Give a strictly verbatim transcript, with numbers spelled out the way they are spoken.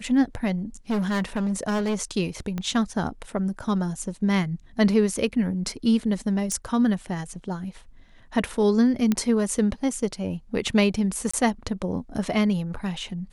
unfortunate prince, who had from his earliest youth been shut up from the commerce of men, and who was ignorant even of the most common affairs of life, had fallen into a simplicity which made him susceptible of any impression,